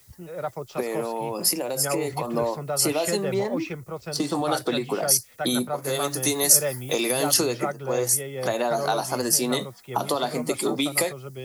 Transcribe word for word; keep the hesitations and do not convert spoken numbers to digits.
Rafał Trzaskowski. Pero sí, la verdad es que cuando si lo hacen bien, sí son buenas películas. Y porque obviamente tienes el gancho de que te puedes traer a, a las salas de cine a toda la gente que ubica